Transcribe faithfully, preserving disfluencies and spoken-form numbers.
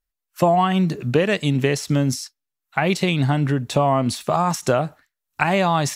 Find better investments eighteen hundred times faster. A I